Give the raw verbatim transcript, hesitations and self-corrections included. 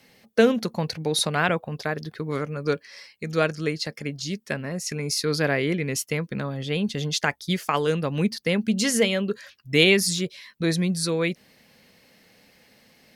tanto contra o Bolsonaro, ao contrário do que o governador Eduardo Leite acredita, né? Silencioso era ele nesse tempo e não a gente. A gente está aqui falando há muito tempo e dizendo, desde dois mil e dezoito,